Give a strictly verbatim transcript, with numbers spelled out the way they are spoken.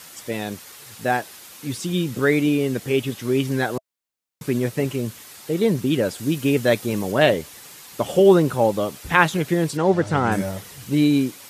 fan, that you see Brady and the Patriots raising that line, and you're thinking, they didn't beat us. We gave that game away. The holding call, the pass interference in overtime, yeah. the